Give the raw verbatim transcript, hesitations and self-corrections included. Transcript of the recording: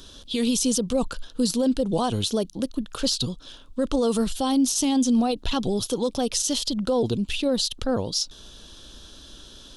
Here he sees a brook whose limpid waters, like liquid crystal, ripple over fine sands and white pebbles that look like sifted gold and purest pearls.